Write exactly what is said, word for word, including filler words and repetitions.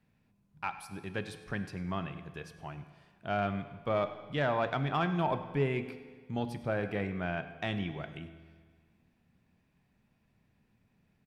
absolutely, they're just printing money at this point. Um, but yeah, like, I mean, I'm not a big multiplayer gamer anyway.